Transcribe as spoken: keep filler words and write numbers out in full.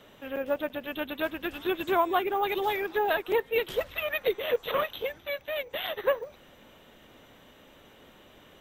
I don't like it, I don't like it, I don't like it, I can't see, I can't see anything, I can't see a thing.